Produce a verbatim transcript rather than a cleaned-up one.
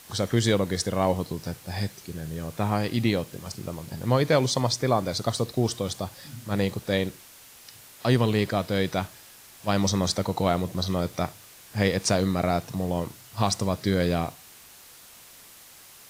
kun sä fysiologisesti rauhoitut, että hetkinen, joo, tämähän on idioottimasti, mitä mä oon tehnyt. Mä oon itse ollut samassa tilanteessa. kaksituhattakuusitoista mä niin kuin tein aivan liikaa töitä. Vaimo sanoi sitä koko ajan, mutta mä sanoin, että hei, et sä ymmärrä, että mulla on haastava työ ja